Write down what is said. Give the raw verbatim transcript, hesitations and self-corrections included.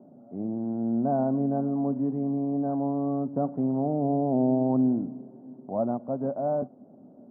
إنا من المجرمين منتقمون ولقد آت